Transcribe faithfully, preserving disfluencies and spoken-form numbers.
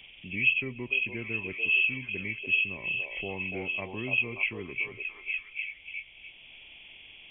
These two books, together with The Seed Beneath the Snow, form the Abruzzo trilogy.